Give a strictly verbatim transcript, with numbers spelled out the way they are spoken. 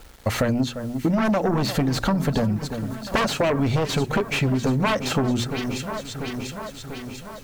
Our friends, we might not always feel as confident. That's why we're here to equip you with the right tools